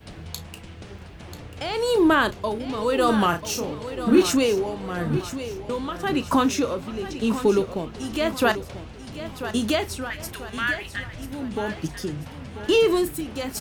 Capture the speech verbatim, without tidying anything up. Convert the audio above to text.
Any man or woman wey don mature, which way you wan marry, no matter the country or village im follow come, e get right, e get right to marry and even born pikin. E even still get